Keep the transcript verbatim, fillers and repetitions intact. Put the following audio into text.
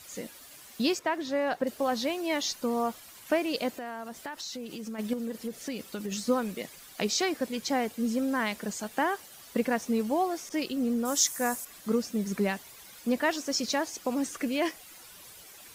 Есть также предположение, что фейри — это восставшие из могил мертвецы, то бишь зомби. А еще их отличает неземная красота, прекрасные волосы и немножко грустный взгляд. Мне кажется, сейчас по Москве